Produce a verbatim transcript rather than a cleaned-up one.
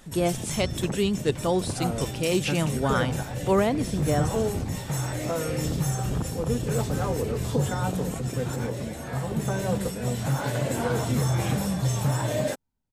Guests had to drink the toasting Caucasian wine or anything else.